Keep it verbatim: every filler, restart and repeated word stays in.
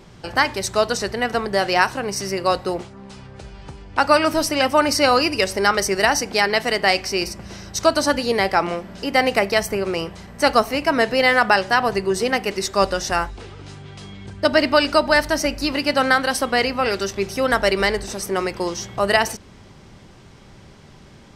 και σκότωσε την εβδομηνταδυάχρονη σύζυγό του. Ακολούθως τηλεφώνησε ο ίδιος στην άμεση δράση και ανέφερε τα εξής: «Σκότωσα τη γυναίκα μου. Ήταν η κακιά στιγμή. Τσακωθήκαμε, πήρε ένα μπαλτά από την κουζίνα και τη σκότωσα». Το περιπολικό που έφτασε εκεί βρήκε τον άντρα στο περίβολο του σπιτιού να περιμένει τους αστυνομικούς. Ο δράστης